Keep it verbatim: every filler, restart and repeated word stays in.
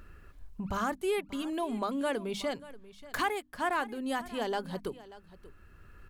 ભારતીય ટીમનું મંગળ મિશન ખરેખર આ દુનિયાથી અલગ હતું.